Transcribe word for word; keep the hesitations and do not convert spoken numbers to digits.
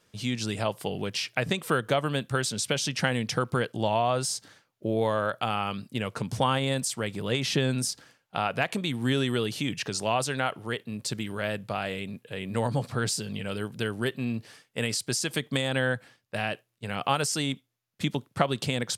hugely helpful, which I think for a government person, especially trying to interpret laws or, um, you know, compliance, regulations, uh, that can be really, really huge because laws are not written to be read by a, a normal person. You know, they're, they're written in a specific manner that, you know, honestly, people probably can't